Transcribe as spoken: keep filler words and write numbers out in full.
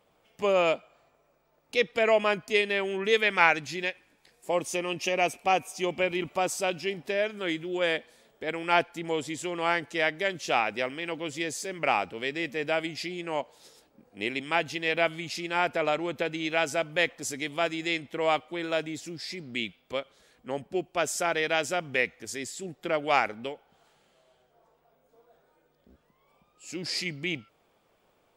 che però mantiene un lieve margine. Forse non c'era spazio per il passaggio interno, i due per un attimo si sono anche agganciati, almeno così è sembrato. Vedete da vicino, nell'immagine ravvicinata, la ruota di Rasabex che va di dentro a quella di Sushi Bip. Non può passare Rasabex e sul traguardo Sushi Bip